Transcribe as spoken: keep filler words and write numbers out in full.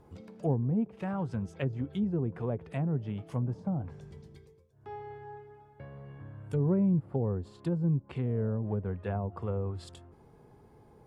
or make thousands as you easily collect energy from the sun. The rainforest doesn't care whether Tao closed.